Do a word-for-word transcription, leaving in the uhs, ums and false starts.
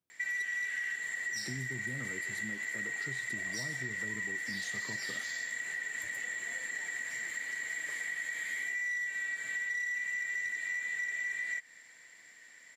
Diesel generators make electricity widely available in Socotra.